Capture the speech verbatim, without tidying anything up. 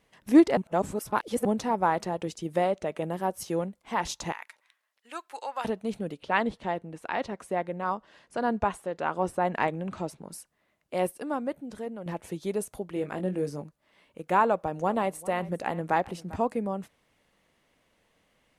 Wütend auf es munter weiter durch die Welt der Generation Hashtag. Luke beobachtet nicht nur die Kleinigkeiten des Alltags sehr genau, sondern bastelt daraus seinen eigenen Kosmos. Er ist immer mittendrin und hat für jedes Problem eine Lösung. Egal ob beim One-Night-Stand mit einem weiblichen Pokémon,